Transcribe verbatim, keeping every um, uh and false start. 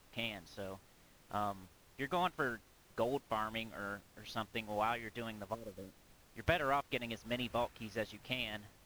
can. So um, if you're going for gold farming or, or something while you're doing the vault event, you're better off getting as many vault keys as you can